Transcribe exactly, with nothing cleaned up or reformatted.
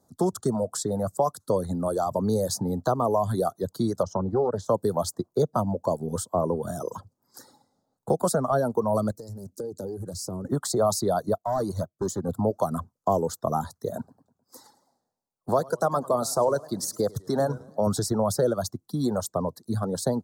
tutkimuksiin ja faktoihin nojaava mies, niin tämä lahja ja kiitos on juuri sopivasti epämukavuusalueella. Koko sen ajan, kun olemme tehneet töitä yhdessä, on yksi asia ja aihe pysynyt mukana alusta lähtien. Vaikka tämän kanssa oletkin skeptinen, on se sinua selvästi kiinnostanut ihan jo sen